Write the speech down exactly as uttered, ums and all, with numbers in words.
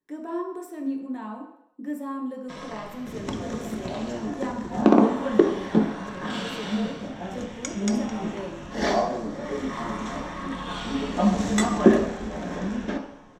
गोबां बोसोरनि उनाव गोजाम लोगोफोरा जोंजों लोगोसे ब्याम खालामनो आं बिसोरखौ जोबोद मोजां मोनदों।